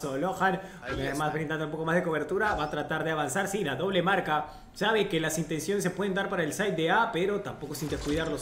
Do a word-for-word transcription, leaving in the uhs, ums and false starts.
Lohan, además brindando un poco más de cobertura, va a tratar de avanzar. Sí, la doble marca. Sabe que las intenciones se pueden dar para el side de A, pero tampoco sin descuidar los